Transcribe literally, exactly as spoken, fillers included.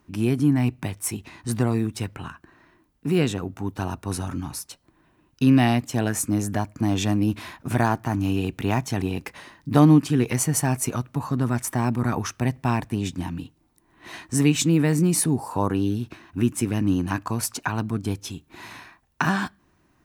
k jedinej peci, zdroju tepla. Vie, že upútala pozornosť. Iné telesne zdatné ženy, vrátane jej priateliek, donútili es es áci odpochodovať z tábora už pred pár týždňami. Zvyšní väzni sú chorí, vycivení na kosť alebo deti. A